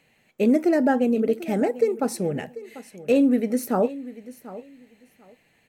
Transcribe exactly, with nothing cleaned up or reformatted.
එන්නත ලබා ගැනීමට කැමැත්තෙන් පසු වුණත් එයින් විවිධ සෞඛ්‍ය